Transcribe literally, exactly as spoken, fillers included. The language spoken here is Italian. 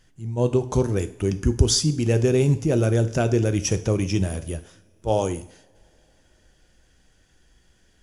in modo corretto e il più possibile aderenti alla realtà della ricetta originaria. Poi